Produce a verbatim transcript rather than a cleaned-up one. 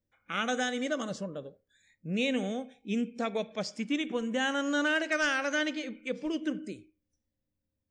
ఆడదాని మీద మనసు ఉండదు. నేను ఇంత గొప్ప స్థితిని పొందానన్ననాడు కదా ఆడదానికి ఎప్పుడూ తృప్తి.